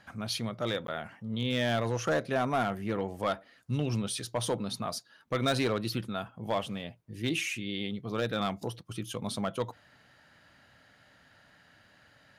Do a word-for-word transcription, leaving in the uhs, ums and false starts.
Нассима Талеба, не разрушает ли она веру в нужность и способность нас прогнозировать действительно важные вещи и не позволяет ли нам просто пустить все на самотек?